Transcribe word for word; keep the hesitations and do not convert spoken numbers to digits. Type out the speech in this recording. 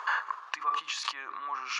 Ты фактически можешь